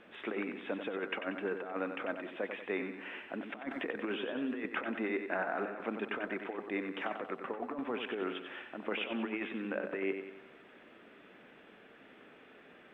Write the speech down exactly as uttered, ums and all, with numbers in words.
Slee since I returned to the Dáil in twenty sixteen. In fact, it was in the twenty eleven to twenty fourteen capital programme for schools, and for some reason uh, the